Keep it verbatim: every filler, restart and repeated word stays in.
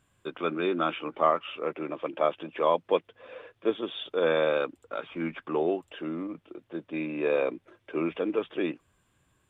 the Glenveagh National Parks are doing a fantastic job, but this is uh, a huge blow to the, the um, tourist industry.